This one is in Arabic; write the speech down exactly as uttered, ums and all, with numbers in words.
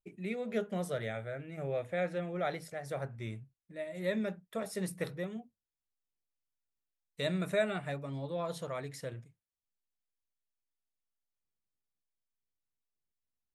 ليه وجهة نظر يعني، فاهمني؟ هو فعلا زي ما بيقولوا عليه سلاح ذو حدين، لا- يا اما تحسن استخدامه، يا اما فعلا هيبقى الموضوع اثر عليك سلبي.